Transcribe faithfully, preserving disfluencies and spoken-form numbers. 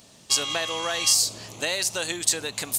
It's a medal race. There's the hooter that can